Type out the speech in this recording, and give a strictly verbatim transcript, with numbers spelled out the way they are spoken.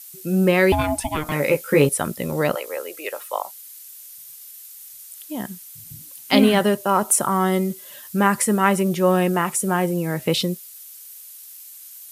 marry them together, it creates something really, really beautiful. Yeah. Any yeah. other thoughts on maximizing joy, maximizing your efficiency?